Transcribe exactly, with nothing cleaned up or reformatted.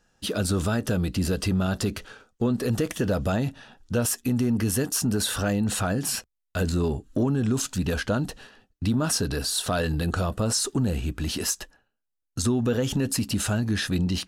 Ich also weiter mit dieser Thematik und entdeckte dabei, dass in den Gesetzen des freien Falls, also ohne Luftwiderstand, die Masse des fallenden Körpers unerheblich ist. So berechnet sich die Fallgeschwindigkeit